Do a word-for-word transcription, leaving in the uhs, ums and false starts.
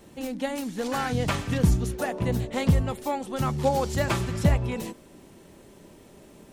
Games and lying, disrespecting, hanging the phones when I call just to check in.